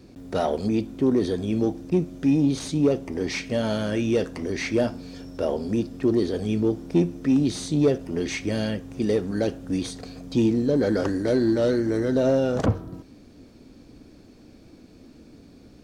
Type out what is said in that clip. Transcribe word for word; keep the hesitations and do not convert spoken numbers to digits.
Parmi tous les animaux qui pissent, il n'y a que le chien, il n'y a que le chien. Parmi tous les animaux qui pissent, il n'y a que le chien qui lève la cuisse. Tilalalalalala.